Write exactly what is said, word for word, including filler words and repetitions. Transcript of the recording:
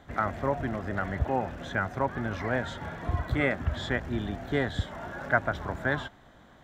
ανθρώπινο δυναμικό, σε ανθρώπινες ζωές και σε υλικές καταστροφές.